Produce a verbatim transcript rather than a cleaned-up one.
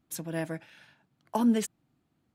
or whatever, on this